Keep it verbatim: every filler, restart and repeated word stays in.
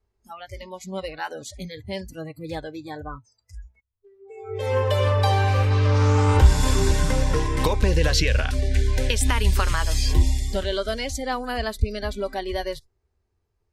Ahora tenemos nueve grados en el centro de Collado Villalba. COPE de la Sierra. Estar informado. Torrelodones era una de las primeras localidades